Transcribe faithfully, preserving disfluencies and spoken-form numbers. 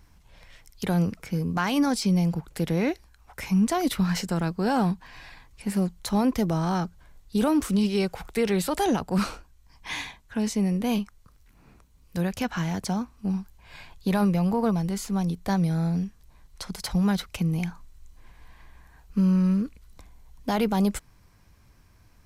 이런 그 마이너 진행곡들을 굉장히 좋아하시더라고요. 그래서 저한테 막 이런 분위기의 곡들을 써달라고 그러시는데 노력해봐야죠. 뭐 이런 명곡을 만들 수만 있다면 저도 정말 좋겠네요. 음, 날이 많이 부...